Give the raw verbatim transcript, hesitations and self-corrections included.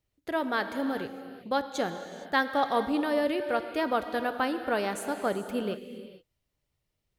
ତ୍ର ମାଧ୍ୟମରେ ବଚ୍ଚନ ତାଙ୍କ ଅଭିନୟରେ ପ୍ରତ୍ୟାବର୍ତ୍ତନ ପାଇଁ ପ୍ରୟାସ କରିଥିଲେ ।